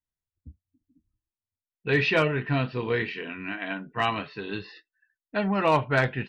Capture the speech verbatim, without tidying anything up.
They shouted consolation and promises and went off back to